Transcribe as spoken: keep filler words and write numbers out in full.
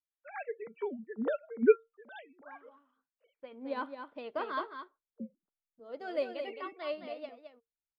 Xịn vậy? Thiệt á hả? Gửi tôi liền cái TikTok đi để